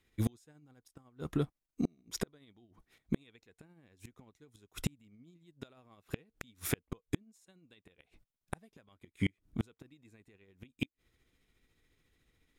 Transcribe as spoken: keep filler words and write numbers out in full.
vos scènes dans la petite enveloppe, là, c'était bien beau. Mais avec le temps, ce vieux compte-là vous a coûté des milliers de dollars en frais, puis vous ne faites pas une scène d'intérêt. Avec la banque Q, vous obtenez des intérêts élevés et